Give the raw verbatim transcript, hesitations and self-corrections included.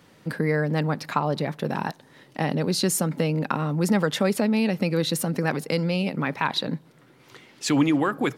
career and then went to college after that. And it was just something, um, was never a choice I made. I think it was just something that was in me and my passion. So when you work with